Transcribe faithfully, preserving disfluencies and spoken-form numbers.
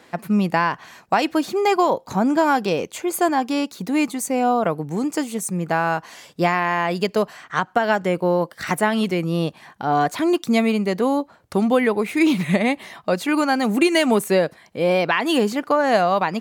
아픕니다. 와이프 힘내고 건강하게 출산하게 기도해주세요 라고 문자 주셨습니다. 야, 이게 또 아빠가 되고 가장이 되니 어, 창립 기념일인데도 돈 벌려고 휴일에 어, 출근하는 우리네 모습 예, 많이 계실 거예요. 많이